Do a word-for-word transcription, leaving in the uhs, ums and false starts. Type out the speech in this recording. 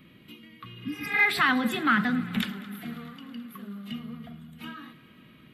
这是闪我进马灯。